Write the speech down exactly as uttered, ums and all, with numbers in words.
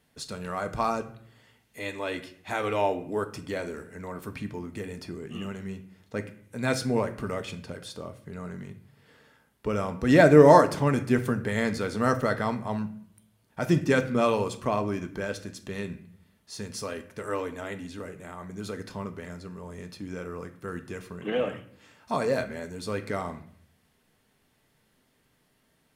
just on your iPod and like have it all work together in order for people to get into it. You know what I mean? Like, and that's more like production type stuff. You know what I mean? But um, but yeah, there are a ton of different bands. As a matter of fact, I'm I'm, I think death metal is probably the best it's been since like the early nineties right now. I mean, there's like a ton of bands I'm really into that are like very different. Really? Oh yeah, man. There's like um.